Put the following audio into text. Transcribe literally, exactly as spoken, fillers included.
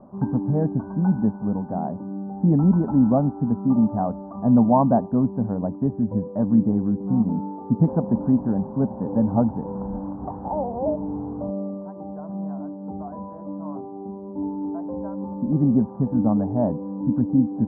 to prepare to feed this little guy. She immediately runs to the feeding couch, and the wombat goes to her like this is his everyday routine. She picks up the creature and flips it, then hugs it. She even gives kisses on the head. She proceeds to